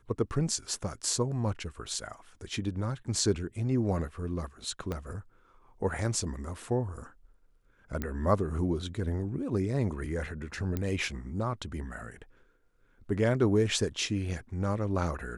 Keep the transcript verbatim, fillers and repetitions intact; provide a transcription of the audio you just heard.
But the princess thought so much of herself that she did not consider any one of her lovers clever or handsome enough for her, and her mother, who was getting really angry at her determination not to be married, began to wish that she had not allowed her